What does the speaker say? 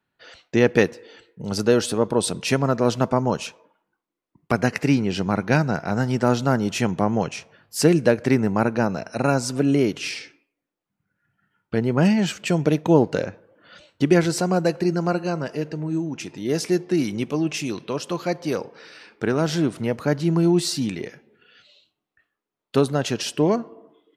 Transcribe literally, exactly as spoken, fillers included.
Ты опять задаешься вопросом, чем она должна помочь? По доктрине же Моргана она не должна ничем помочь. Цель доктрины Моргана – развлечь. Понимаешь, в чем прикол-то? Тебя же сама доктрина Моргана этому и учит. Если ты не получил то, что хотел, приложив необходимые усилия, то значит что?